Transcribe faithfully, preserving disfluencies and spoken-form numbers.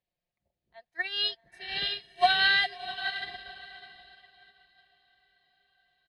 And three, two, one.